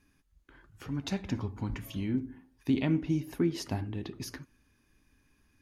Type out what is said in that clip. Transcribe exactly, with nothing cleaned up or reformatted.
From a technical point of view, the M P three standard is completely